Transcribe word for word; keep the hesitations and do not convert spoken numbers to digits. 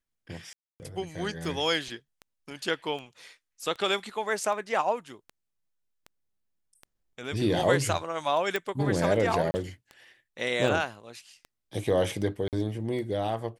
Nossa, Tipo, muito cagar. longe. Não tinha como. Só que eu lembro que conversava de áudio. Eu lembro que De áudio? conversava normal e depois Não conversava de era de áudio. áudio. Não, Era, lógico que. é que eu acho que depois a gente migrava